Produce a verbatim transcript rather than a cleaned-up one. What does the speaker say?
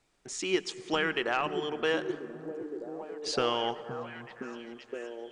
See, it's flared it out a little bit. So